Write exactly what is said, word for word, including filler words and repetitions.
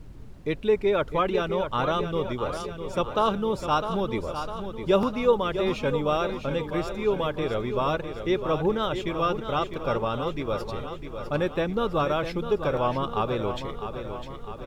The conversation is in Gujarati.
એટલે કે અઠવાડિયાનો આરામનો દિવસ, સપ્તાહનો સાતમો દિવસ. યહૂદીઓ માટે શનિવાર અને ખ્રિસ્તીઓ માટે રવિવાર એ પ્રભુના આશીર્વાદ પ્રાપ્ત કરવાનો દિવસ છે અને તેમના દ્વારા શુદ્ધ કરવામાં આવેલો છે.